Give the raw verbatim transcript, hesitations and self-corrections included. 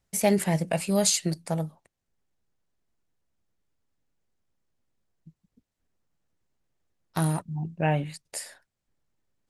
بس يعني فهتبقى في وش من الطلبة. اه برايفت.